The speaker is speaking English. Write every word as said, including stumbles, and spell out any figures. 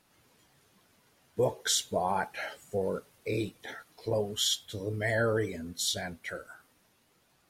book spot for eight close to the Marion Centre